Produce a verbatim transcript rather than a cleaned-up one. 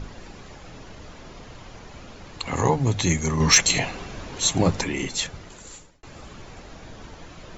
роботы игрушки смотреть.